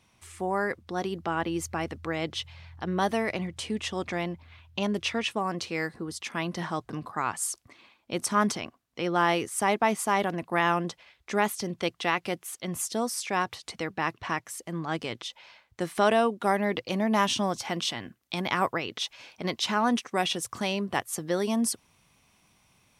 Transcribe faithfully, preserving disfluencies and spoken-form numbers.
Four bloodied bodies by the bridge, a mother and her two children, and the church volunteer who was trying to help them cross. It's haunting. They lie side by side on the ground, dressed in thick jackets and still strapped to their backpacks and luggage. The photo garnered international attention and outrage, and it challenged Russia's claim that civilians